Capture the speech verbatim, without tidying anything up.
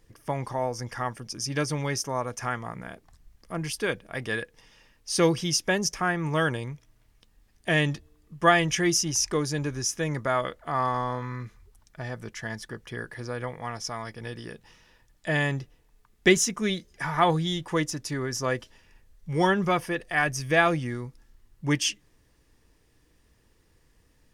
phone calls and conferences. He doesn't waste a lot of time on that. Understood. I get it. So he spends time learning, and Brian Tracy goes into this thing about, um, I have the transcript here because I don't want to sound like an idiot. And basically how he equates it to is like Warren Buffett adds value, which